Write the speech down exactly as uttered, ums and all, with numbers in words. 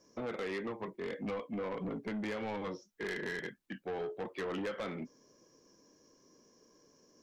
de reírnos porque no, no, no entendíamos, eh, tipo, por qué olía tan...